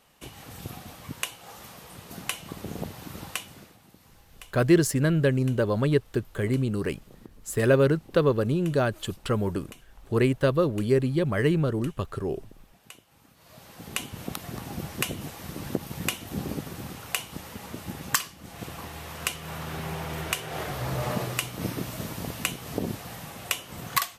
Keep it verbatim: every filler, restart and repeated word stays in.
கதிர் சினந்தணிந்த வமயத்துக் கழிமினுரை செலவறுத்தவவ நீங்காச் சுற்றமொடு புரைதவ உயரிய மழைமருள் பஃறோ.